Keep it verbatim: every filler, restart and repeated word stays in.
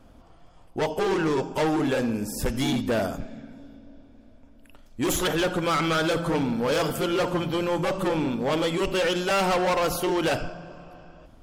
وقولوا قولا سديدا يصلح لكم أعمالكم ويغفر لكم ذنوبكم، ومن يطع الله ورسوله